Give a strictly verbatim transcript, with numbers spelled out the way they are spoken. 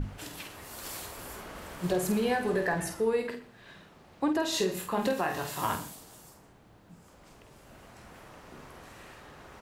Und das Meer wurde ganz ruhig und das Schiff konnte weiterfahren.